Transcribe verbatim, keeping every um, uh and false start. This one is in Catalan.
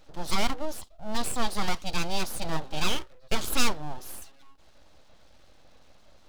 Posar-vos no sols a la tirania sinó alterar els seus.